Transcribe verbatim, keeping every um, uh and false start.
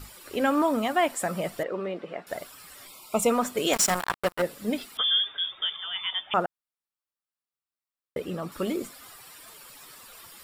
inom många verksamheter och myndigheter. Fast jag måste erkänna att jag blev mycket inom polis.